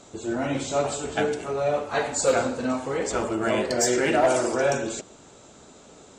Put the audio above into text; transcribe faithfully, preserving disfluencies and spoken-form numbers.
Is there any substitute for that? I can sub something out for you. So if we bring okay, it straight up.